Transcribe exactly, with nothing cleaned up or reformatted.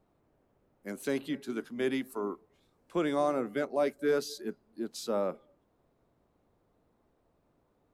And thank you to the committee for putting on an event like this. It, it's uh,